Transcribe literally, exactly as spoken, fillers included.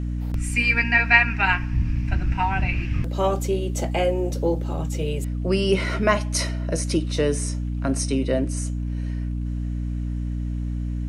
See you in November for the party. Party to end all parties. We met as teachers and students